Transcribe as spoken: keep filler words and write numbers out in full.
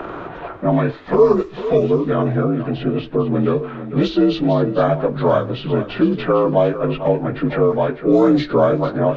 Now my third folder down here, you can see this third window, this is my backup drive. This is a two terabyte, I just call it my two terabyte orange drive right now.